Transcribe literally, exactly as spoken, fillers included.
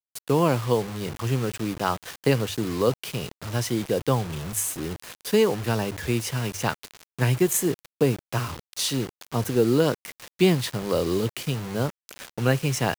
store 后面，同学有没有注意到它用的是 looking， 然后它是一个动名词，所以我们就要来推敲一下哪一个字会导致哦这个 look 变成了 looking 呢？我们来看一下